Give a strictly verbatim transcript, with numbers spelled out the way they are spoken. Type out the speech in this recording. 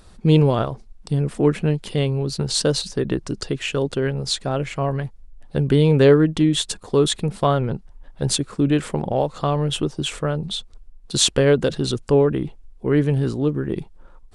Meanwhile, the unfortunate king was necessitated to take shelter in the Scottish army, and being there reduced to close confinement and secluded from all commerce with his friends, despaired that his authority, or even his liberty,